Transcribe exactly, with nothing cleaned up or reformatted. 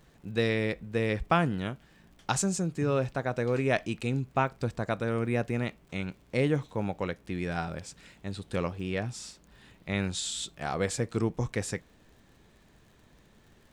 de, de España hacen sentido de esta categoría y qué impacto esta categoría tiene en ellos como colectividades, en sus teologías, en a veces grupos que se